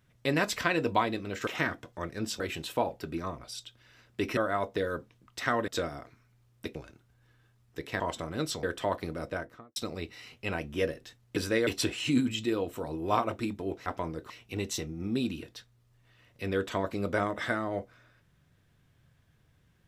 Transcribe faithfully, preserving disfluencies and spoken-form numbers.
And that's kind of the Biden administration cap on insulination's fault, to be honest, because they're out there touting uh, the cost on insulin. They're talking about that constantly, and I get it. Because they are, it's a huge deal for a lot of people up on the, and it's immediate. And they're talking about how